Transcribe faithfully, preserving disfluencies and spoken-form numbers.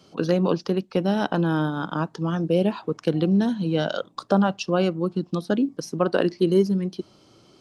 وزي ما قُلت لِك كده أنا قعدت معاها امبارح واتكلمنا، هي اقتنعت شوية بوجهة نظري، بس برضه قالت لي: "لازم أنتِ